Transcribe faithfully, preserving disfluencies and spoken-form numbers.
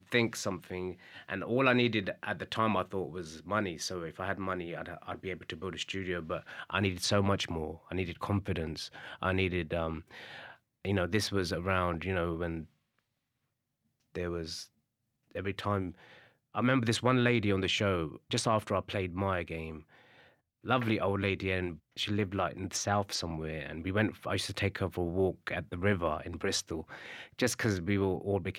think something, and all I needed at the time I thought was money. So if I had money, I'd I'd be able to build a studio, but I needed so much more. I needed confidence. I needed, um, you know, this was around, you know, when there was every time. I remember this one lady on the show just after I played my game. Lovely old lady, and she lived like in the south somewhere, and we went, I used to take her for a walk at the river in Bristol, just because we were all became